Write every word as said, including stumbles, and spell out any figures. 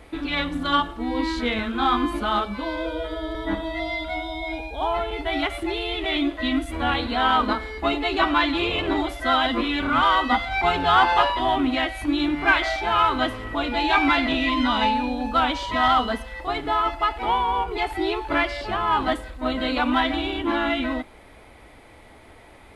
В запущенном саду, ой, да я с миленьким стояла, ой, да я малину собирала, ой, да потом я с ним прощалась, ой, да я малиной угощалась, ой, да потом я с ним прощалась, ой, да я малиною.